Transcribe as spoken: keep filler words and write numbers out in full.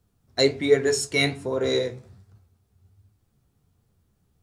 I P address scan for a